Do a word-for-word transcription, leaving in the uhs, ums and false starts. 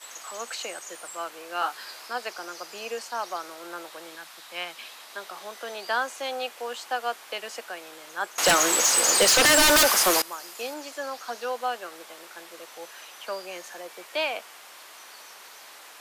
科学者やってたバービーがなぜかなんかビールサーバーの女の子になってて、なんか本当に男性にこう従ってる世界に、ね、なっちゃうんですよ。でそれがなんかそのまあ現実の過剰バージョンみたいな感じでこう表現されてて、